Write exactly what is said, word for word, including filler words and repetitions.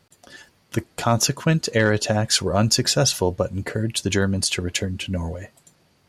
The consequent air attacks were unsuccessful but encouraged the Germans to return to Norway.